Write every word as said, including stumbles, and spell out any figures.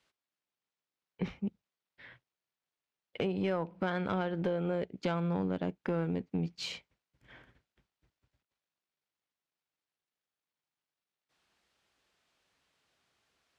E, yok, ben Ağrı Dağı'nı canlı olarak görmedim hiç.